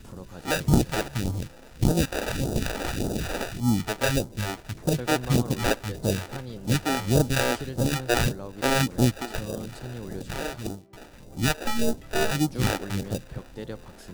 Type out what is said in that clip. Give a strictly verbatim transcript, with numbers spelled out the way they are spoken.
걸어가지. 철근망을 올릴 때 칠판이 있는 키를 뜨면서 올라오기 때문에 천천히 올려줍니다. 쭉 올리면 벽 때려 박습니다.